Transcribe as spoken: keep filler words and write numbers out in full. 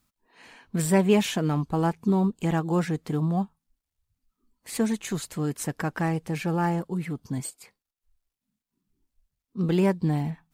В завешенном полотном и рогожей трюмо все же чувствуется какая-то жилая уютность. Бледная,